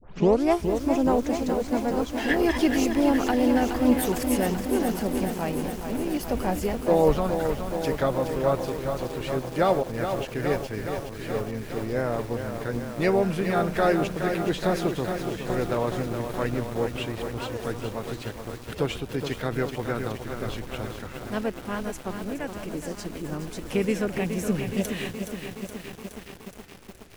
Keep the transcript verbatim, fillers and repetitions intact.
Gloria? Może nauczę się czegoś nowego? No ja kiedyś byłam, ale na końcówce. No całkiem fajnie. Jest okazja. Koleżanka ciekawa była, co, co tu się działo. Ja troszkę więcej się orientuję, a Bożenka nie łomżynianka już od jakiegoś czasu to opowiadała, że fajnie było przyjść, posłuchać, zobaczyć, jak ktoś tutaj ciekawie opowiada o tych naszych przodkach. Nawet pana z Pawła kiedyś zaczepiłam, czy kiedyś zorganizujemy.